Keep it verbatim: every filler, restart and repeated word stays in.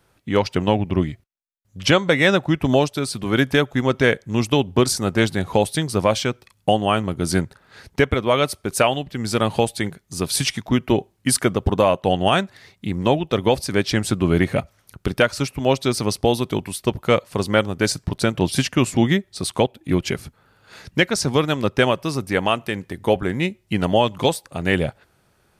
и още много други. JumpBG, на които можете да се доверите, ако имате нужда от бърз и надежден хостинг за вашият онлайн магазин. Те предлагат специално оптимизиран хостинг за всички, които искат да продават онлайн и много търговци вече им се довериха. При тях също можете да се възползвате от отстъпка в размер на десет процента от всички услуги с код Илчев. Нека се върнем на темата за диамантените гоблени и на моят гост Анелия.